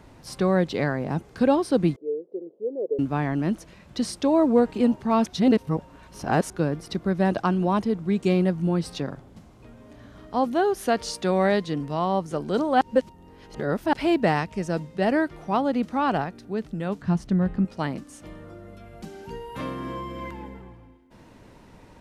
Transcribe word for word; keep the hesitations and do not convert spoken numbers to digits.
Storage area could also be used in humid environments to store work in process goods to prevent unwanted regain of moisture. Although such storage involves a little effort, Payback is a better quality product with no customer complaints.